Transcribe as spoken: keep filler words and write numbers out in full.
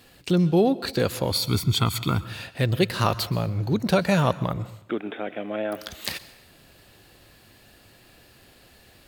Limburg, der Forstwissenschaftler Henrik Hartmann. Guten Tag, Herr Hartmann. Guten Tag, Herr Mayer.